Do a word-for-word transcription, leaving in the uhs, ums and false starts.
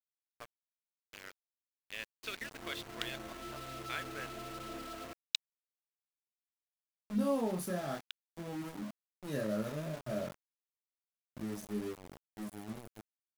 And so here's the question for you. I've been... No, o sea, mira, la verdad, desde, desde